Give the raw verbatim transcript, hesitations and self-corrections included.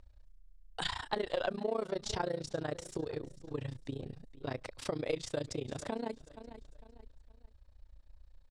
and it, uh, more of a challenge than I thought it would have been. Like from age thirteen, I was kind of like,